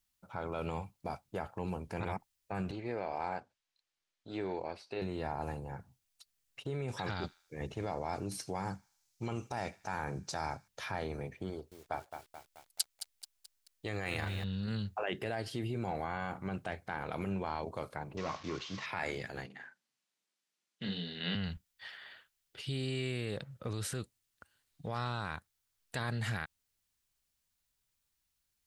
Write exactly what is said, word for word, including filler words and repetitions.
พักแล้วเนาะแบบอยากรู้เหมือนกันว่าครับตอนที่พี่แบบว่าอยู่ออสเตรเลียอะไรเงี้ยพี่มีความคิดครับไหนที่แบบว่ารู้สึกว่ามันแตกต่างจากไทยไหมพี่แบบแบบแบบแบบยังไงอือะอะไรมก็ได้ที่พี่มองว่ามันแตกต่างแล้วมันว้าวกับการที่แบบอยู่ที่ไทยอะไรเงี้ยอืมพี่รู้สึกว่าการหา